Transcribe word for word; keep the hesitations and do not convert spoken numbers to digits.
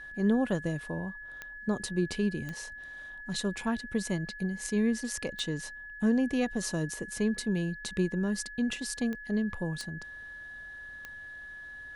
In order, therefore, not to be tedious, I shall try to present in a series of sketches only the episodes that seem to me to be the most interesting and important.